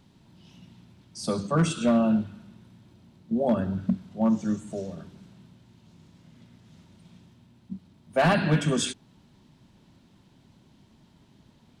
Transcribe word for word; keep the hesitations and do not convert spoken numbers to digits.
So First John one, one through four. That which was